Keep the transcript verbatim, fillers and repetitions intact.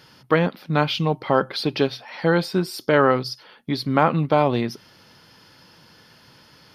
Banff National Park suggests Harris's sparrows use mountain valleys.